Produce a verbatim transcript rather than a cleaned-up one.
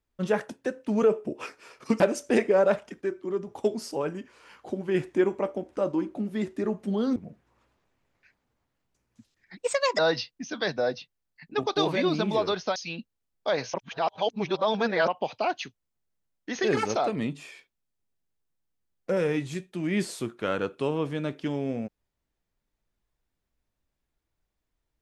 de arquitetura, pô. Os caras pegaram a arquitetura do console, converteram pra computador e converteram pra um ângulo. Isso é verdade, isso é verdade. Não, quando eu vi os emuladores assim, ué, só dar um maneiro portátil. Isso é engraçado. Exatamente. É, e dito isso, cara, eu tô vendo aqui um